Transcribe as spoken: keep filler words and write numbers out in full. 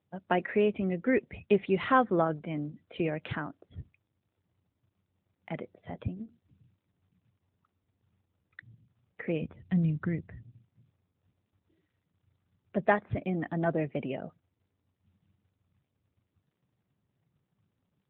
by creating a group if you have logged in to your account. Edit settings. Create a new group. But that's in another video.